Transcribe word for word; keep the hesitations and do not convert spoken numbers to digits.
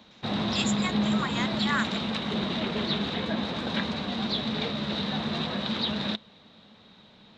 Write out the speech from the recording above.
Песня «Ты моя Диана».